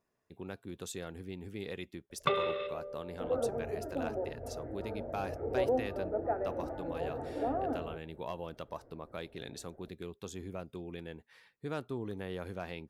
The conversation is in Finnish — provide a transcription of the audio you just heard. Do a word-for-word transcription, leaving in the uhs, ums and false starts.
niin kuin näkyy tosiaan hyvin, hyvin erityyppistä porukkaa, että on ihan lapsiperheistä lähtien, että se on kuitenkin päihteetön tapahtuma ja, ja tällainen niin kuin avoin tapahtuma kaikille, niin se on kuitenkin ollut tosi hyvän tuulinen, hyvän tuulinen ja hyvä henki